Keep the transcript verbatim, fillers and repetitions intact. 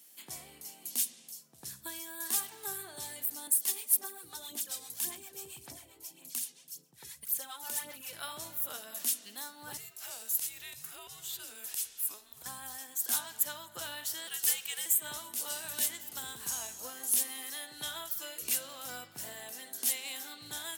When you're out of my life, my states, my mind, don't play me. It's already over, and I'm waiting us getting closer. From last October, should've taken it slower. If my heart wasn't enough for you, apparently I'm not.